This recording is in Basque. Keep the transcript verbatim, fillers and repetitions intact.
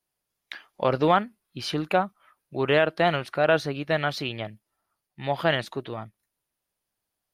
Orduan, isilka, gure artean euskaraz egiten hasi ginen, mojen ezkutuan.